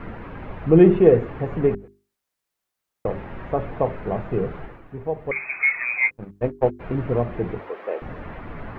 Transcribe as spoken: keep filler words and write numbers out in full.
Malaysia has selected such talks last year before Bangkok interrupted the process.